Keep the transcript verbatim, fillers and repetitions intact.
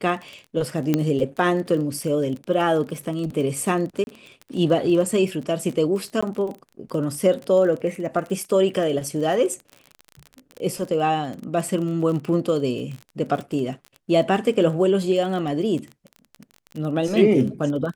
los jardines de Lepanto, el Museo del Prado, que es tan interesante, y, va, y vas a disfrutar, si te gusta un poco conocer todo lo que es la parte histórica de las ciudades, eso te va, va a ser un buen punto de, de partida. Y aparte que los vuelos llegan a Madrid, normalmente, Sí, cuando vas